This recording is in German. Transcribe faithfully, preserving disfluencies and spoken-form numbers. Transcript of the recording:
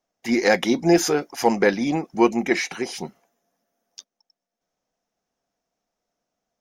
Die Ergebnisse von Berlin wurden gestrichen.